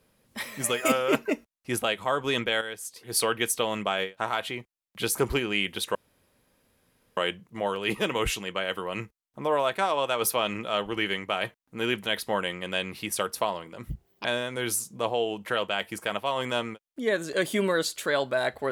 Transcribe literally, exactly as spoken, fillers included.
He's like, uh. He's like horribly embarrassed. His sword gets stolen by Heihachi. Just completely destroyed morally and emotionally by everyone. And they're all like, oh, well, that was fun. Uh, we're leaving. Bye. And they leave the next morning, and then he starts following them. And then there's the whole trail back. He's kind of following them. Yeah, there's a humorous trail back where